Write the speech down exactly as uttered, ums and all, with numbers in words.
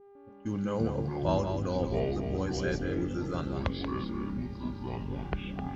You know about the novel The Boy Said Moses Under.